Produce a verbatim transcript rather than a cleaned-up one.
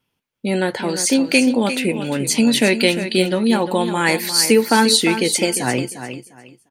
原來頭先經過屯門青翠徑見到有個賣燒番薯嘅車仔